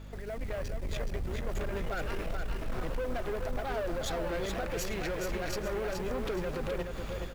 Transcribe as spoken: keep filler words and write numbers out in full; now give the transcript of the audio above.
Que la única decepción que tuvimos fue en el empate. Después una pelota parada del dos a uno. El empate sí, yo creo que hacemos gol al minuto y no te puede.